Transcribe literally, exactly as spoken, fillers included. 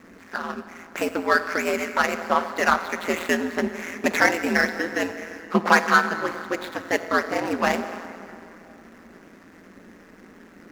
um, paperwork created by exhausted obstetricians and maternity nurses, and who quite possibly switched to fit birth anyway.